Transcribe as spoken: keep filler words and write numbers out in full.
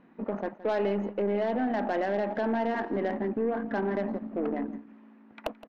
Los actuales heredaron la palabra cámara de las antiguas cámaras oscuras.